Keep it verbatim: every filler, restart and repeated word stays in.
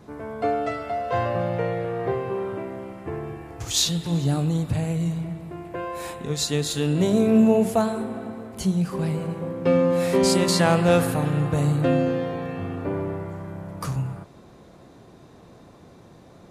不是不要你陪，有些事你无法体会，卸下了防备，